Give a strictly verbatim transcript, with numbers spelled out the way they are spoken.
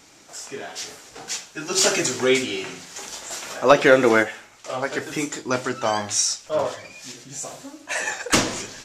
Let's get out here. It looks like it's radiating. I like your underwear. I like your pink leopard thongs. Oh, okay. You saw them?